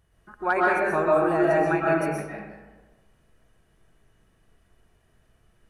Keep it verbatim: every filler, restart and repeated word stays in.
quite as powerful as you might expect.